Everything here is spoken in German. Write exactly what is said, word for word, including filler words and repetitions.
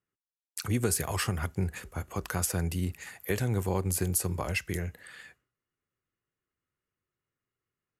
wie wir es ja auch schon hatten bei Podcastern, die Eltern geworden sind zum Beispiel.